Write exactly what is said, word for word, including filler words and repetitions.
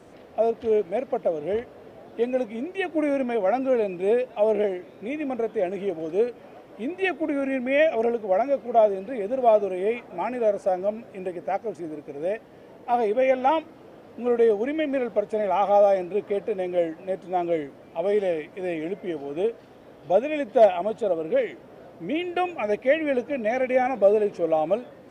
அதற்கு மேற்பட்டவர்கள் எங்களுக்கு இந்திய குடியுரிமை வழங்குங்கள் என்று அவர்கள் நீதிமன்றத்தை அணுகிய போது இந்திய குடியுரிமையை அவர்களுக்கு வழங்கக்கூடாது என்று எதிர்வாதுரையை மாநில அரசாங்கம் இன்றைக்கு தாக்கல் செய்திருக்கிறது. ஆக இவையெல்லாம் உங்களுடைய உரிமை மீறல் பிரச்சனைகள் ஆகாதா என்று கேட்டு நீங்கள் நேற்று நாங்கள் அவையில் இதை எழுப்பிய போது பதிலளித்த அமைச்சர் அவர்கள் மீண்டும் அந்த கேள்விகளுக்கு நேரடியான பதிலை சொல்லாமல்